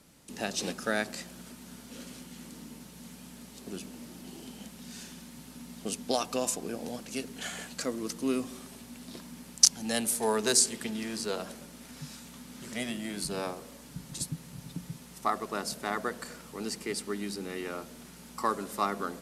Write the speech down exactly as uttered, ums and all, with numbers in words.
Patching the crack. We'll just, we'll just block off what we don't want to get covered with glue. And then for this, you can use uh, you can either use uh, just fiberglass fabric, or in this case, we're using a uh, carbon fiber and